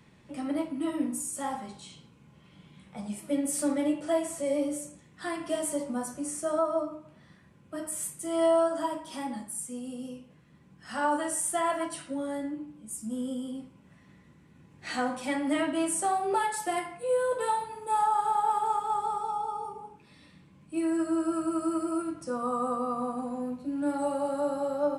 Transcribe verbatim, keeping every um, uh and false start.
think I'm an ignorant savage. And you've been so many places, I guess it must be so. But still I cannot see how the savage one is me. How can there be so much that you don't know? You don't know.